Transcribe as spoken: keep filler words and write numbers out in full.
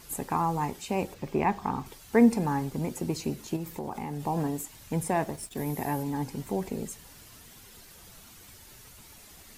cigar-like shape of the aircraft bring to mind the Mitsubishi G four M bombers in service during the early nineteen forties.